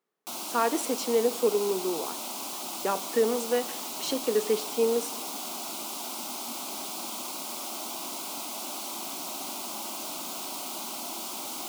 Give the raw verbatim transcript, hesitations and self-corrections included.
Sadece seçimlerin sorumluluğu var. Yaptığımız ve bir şekilde seçtiğimiz